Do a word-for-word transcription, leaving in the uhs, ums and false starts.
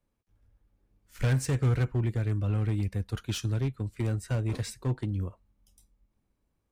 Frantziako Errepublikaren baloreei eta etorkizunari konfiantza adierazteko keinua.